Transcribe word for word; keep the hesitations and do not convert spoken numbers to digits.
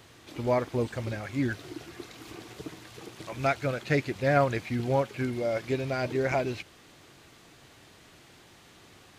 It's the water flow coming out here. I'm not going to take it down. If you want to uh, get an idea how this